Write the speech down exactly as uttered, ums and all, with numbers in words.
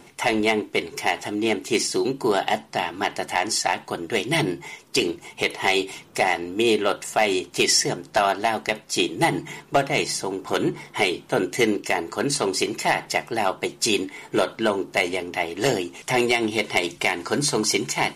ทั้งยังเป็นค่าธรรมเนียมที่สูงกว่าอัตรามาตรฐานสากลด้วยนั่นจึงเฮ็ดให้การมีรถไฟที่เชื่อมต่อลาวกับจีนนั่นบ่ได้ส่งผลให้ต้นทุนการขนส่งสินค้าจากลาวไปจีนลดลงแต่อย่างใดเลยทั้งยังเฮ็ดให้การขนส่งสินค้า